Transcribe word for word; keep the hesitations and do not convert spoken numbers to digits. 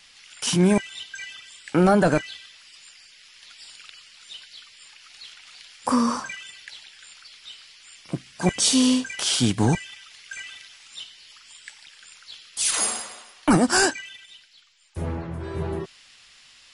君は、なんだか。こ、こ、き、希望？